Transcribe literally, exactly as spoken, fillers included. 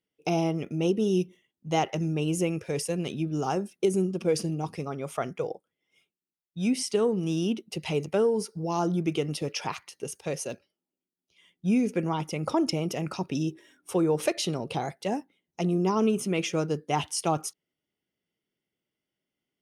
And maybe that amazing person that you love isn't the person knocking on your front door. You still need to pay the bills while you begin to attract this person. You've been writing content and copy for your fictional character, and you now need to make sure that that starts